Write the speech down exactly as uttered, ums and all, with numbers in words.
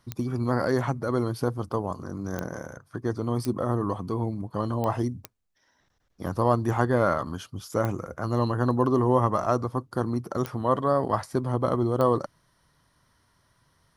بتيجي في دماغ اي حد قبل ما يسافر طبعا، لان فكره ان هو يسيب اهله لوحدهم وكمان هو وحيد، يعني طبعا دي حاجه مش مش سهله. انا لو مكانه برضو اللي هو هبقى قاعد افكر مئة الف مره واحسبها بقى بالورقه والقلم.